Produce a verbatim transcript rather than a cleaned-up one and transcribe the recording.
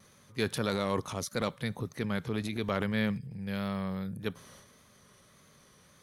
कि अच्छा लगा, और ख़ासकर अपने खुद के मैथोलॉजी के बारे में जब